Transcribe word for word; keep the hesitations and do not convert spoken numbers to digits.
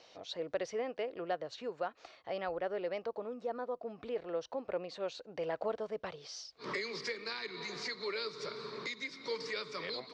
El presidente, Lula da Silva, ha inaugurado el evento con un llamado a cumplir los compromisos del Acuerdo de París. En un escenario de inseguranza y desconfianza mutua.